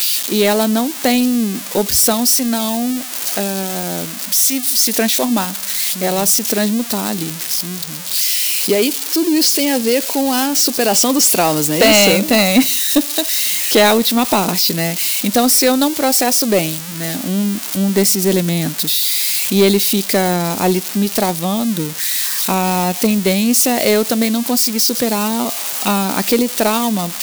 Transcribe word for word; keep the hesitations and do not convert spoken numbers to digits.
e ela não tem opção senão uh, se, se transformar, uhum. ela se transmutar ali. Uhum. E aí tudo isso tem a ver com a superação dos traumas, não é tem, isso? Tem, tem. Que é a última parte, né? Então, se eu não processo bem, né, um, um desses elementos e ele fica ali me travando, a tendência é eu também não conseguir superar a, aquele trauma